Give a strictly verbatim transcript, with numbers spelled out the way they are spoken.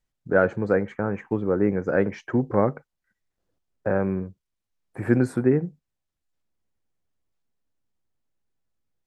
Ja, ich muss eigentlich gar nicht groß überlegen. Das ist eigentlich Tupac. Ähm, Wie findest du den?